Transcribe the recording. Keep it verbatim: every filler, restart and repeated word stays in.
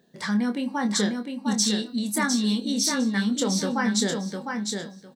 糖尿病患者以及胰脏黏液性囊肿的患者。